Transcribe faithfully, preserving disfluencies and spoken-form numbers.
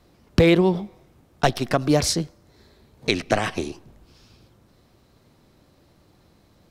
pero hay que cambiarse el traje.